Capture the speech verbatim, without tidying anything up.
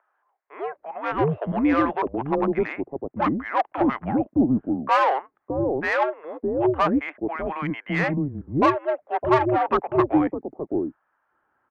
মোৰ কোনো এজন সমনীয়াৰ লগত কথা পাতিলেই মই বিৰক্ত হৈ পৰোঁ কাৰণ তেওঁ মোক কথা শেষ কৰিবলৈ নিদিয়ে আৰু মোৰ কথাৰ ওপৰতে কথা কয়